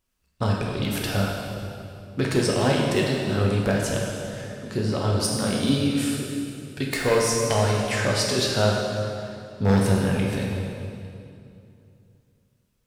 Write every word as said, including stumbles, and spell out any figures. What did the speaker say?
I believed her, because I didn't know any better, because I was naive, because I trusted her more than anything.